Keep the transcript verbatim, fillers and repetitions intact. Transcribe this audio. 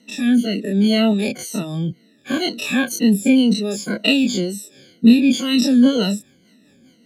Sounds like the Meow Mix song. Haven't cats been singing to us for ages? Maybe trying to lull us